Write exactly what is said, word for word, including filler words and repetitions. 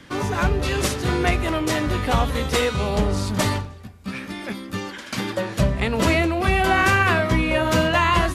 I'm just making them into coffee tables. And when